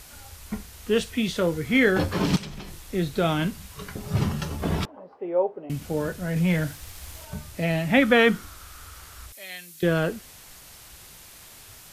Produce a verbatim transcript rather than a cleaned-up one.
This piece over here is done. That's the opening for it right here. And hey, babe. And uh,